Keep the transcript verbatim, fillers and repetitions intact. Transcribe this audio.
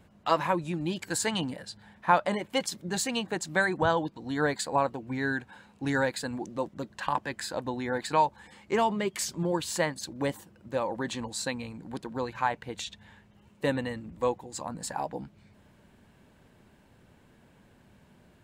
of how unique the singing is. How and it fits, the singing fits very well with the lyrics, a lot of the weird lyrics and the, the topics of the lyrics. It all, it all makes more sense with the original singing, with the really high-pitched feminine vocals on this album.